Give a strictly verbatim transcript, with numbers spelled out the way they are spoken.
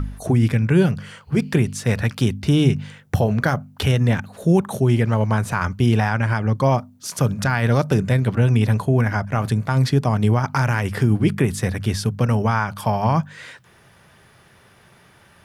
คุยกันเรื่องวิกฤตเศรษฐกิจที่ผมกับเคนเนี่ยพูดคุยกันมาประมาณสามปีแล้วนะครับแล้วก็สนใจแล้วก็ตื่นเต้นกับเรื่องนี้ทั้งคู่นะครับเราจึงตั้งชื่อตอนนี้ว่าอะไรคือวิกฤตเศรษฐกิจซูเปอร์โนวาขอ